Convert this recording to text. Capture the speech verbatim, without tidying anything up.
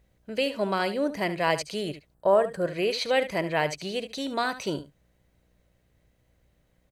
वे हुमायूँ धनराजगीर और धुर्रेश्वर धनराजगीर की माँ थीं।